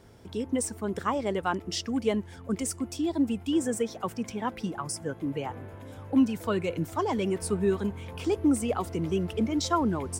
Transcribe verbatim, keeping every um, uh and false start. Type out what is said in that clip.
Ergebnisse von drei relevanten Studien und diskutieren, wie diese sich auf die Therapie auswirken werden. Um die Folge in voller Länge zu hören, klicken Sie auf den Link in den Shownotes